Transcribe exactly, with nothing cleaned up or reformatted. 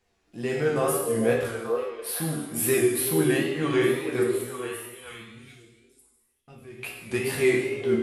Les menaces du maître sous, et, sous les hurées de, avec décret de